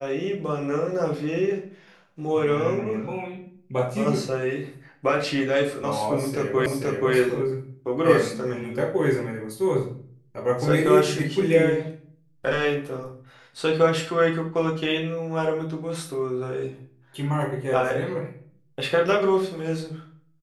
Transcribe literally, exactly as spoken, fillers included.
Aí, banana, aveia, Hum, aí é morango. bom, hein? Batido? Nossa, aí. Batida. Aí, foi- nossa, foi Nossa, muita aí é, coisa, gos- aí muita é coisa. gostoso. Ficou É, grosso é também. muita coisa, mas é gostoso. Dá pra Só comer que eu de, acho de colher, que. hein? É, então. Só que eu acho que o whey que eu coloquei não era muito gostoso. Aí. Que marca que era, você Aí, lembra? acho que era da Growth mesmo.